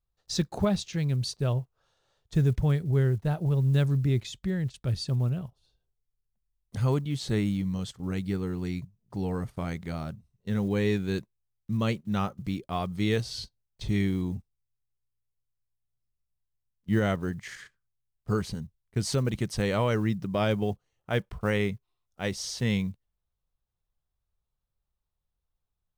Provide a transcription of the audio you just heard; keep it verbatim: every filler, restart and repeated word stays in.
sequestering him still to the point where that will never be experienced by someone else. How would you say you most regularly glorify God in a way that might not be obvious to your average person? Because somebody could say, oh, I read the Bible, I pray, I sing.